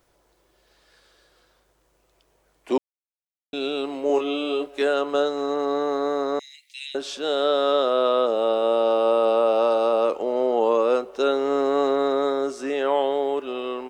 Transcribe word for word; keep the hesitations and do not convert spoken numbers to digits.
تؤتي الملك من تشاء وتنزع الملك